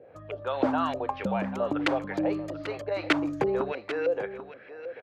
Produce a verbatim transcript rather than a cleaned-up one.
What's going on with your white motherfuckers? Hate to see they doing good or